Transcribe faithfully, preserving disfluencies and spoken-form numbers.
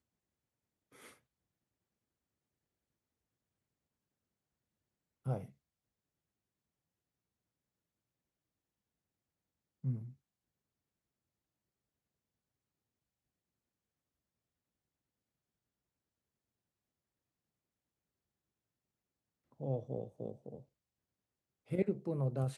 はい。うん。ほうほうほうほう。ヘルプの出し